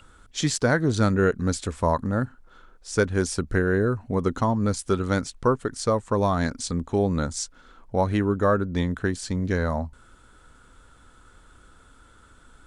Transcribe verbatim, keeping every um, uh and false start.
"She staggers under it, Mister Faulkner," said his superior, with a calmness that evinced perfect self-reliance and coolness, while he regarded the increasing gale.